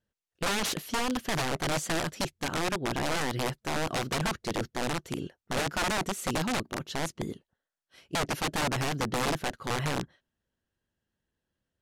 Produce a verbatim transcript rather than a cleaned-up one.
Lars Fjäll förväntade sig att hitta Aurora i närheten av där Hurtigruten var till, men han kunde inte se Hagbortsens bil. Inte för att han behövde bil för att komma hem,